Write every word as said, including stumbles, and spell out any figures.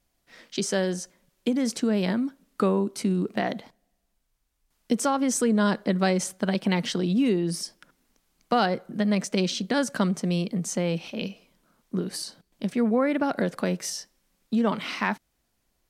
She says, "It is two a.m., go to bed." It's obviously not advice that I can actually use, but the next day she does come to me and say, "Hey, Luce, if you're worried about earthquakes, you don't have